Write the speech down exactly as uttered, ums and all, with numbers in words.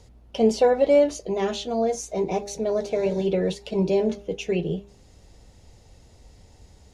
Conservatives, nationalists and ex-military leaders condemned the treaty.